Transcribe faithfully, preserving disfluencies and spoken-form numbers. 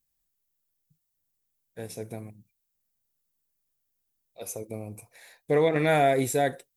Exactamente. Exactamente. Pero bueno, nada, Isaac.